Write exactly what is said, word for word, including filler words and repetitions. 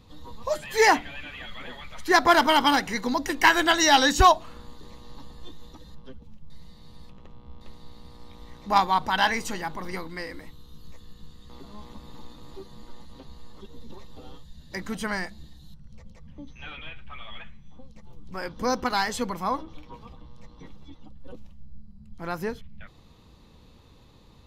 ¡Hostia! Hostia, para, para, para. ¿Que ¿Cómo que cadena lial? Eso... Buah, va a parar eso ya, por Dios. Me, me... Escúchame. No, no detecta nada, ¿vale? ¿Puedes parar eso, por favor? Gracias.